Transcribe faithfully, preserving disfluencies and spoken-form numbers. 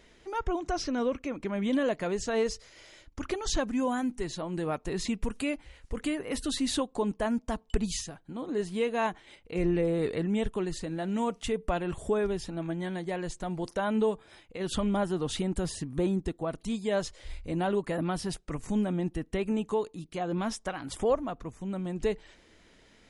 Una pregunta, senador, que, que me viene a la cabeza es, ¿por qué no se abrió antes a un debate? Es decir, ¿por qué, por qué esto se hizo con tanta prisa, ¿no? Les llega el, eh, el miércoles en la noche, para el jueves en la mañana ya la están votando, eh, son más de doscientas veinte cuartillas en algo que además es profundamente técnico y que además transforma profundamente